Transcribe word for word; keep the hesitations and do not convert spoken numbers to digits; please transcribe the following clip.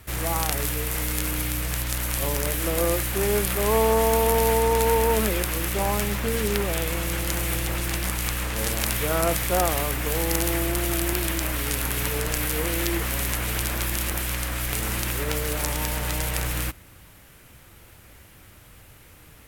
rising. Oh, it looks as though it was going to rain. Oh, I'm just a going way on.